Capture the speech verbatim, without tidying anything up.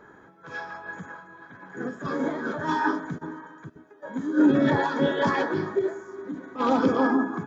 You never liked this before.